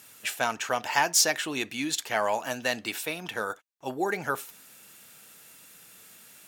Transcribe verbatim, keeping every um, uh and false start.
found Trump had sexually abused Carroll and then defamed her, awarding her